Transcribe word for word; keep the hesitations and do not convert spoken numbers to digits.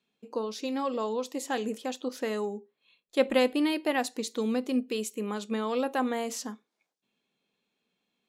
είναι ο λόγος της αλήθειας του Θεού και πρέπει να υπερασπιστούμε την πίστη μας με όλα τα μέσα.